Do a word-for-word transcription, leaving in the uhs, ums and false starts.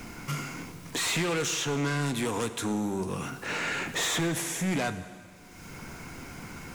Sur le chemin du retour, ce fut la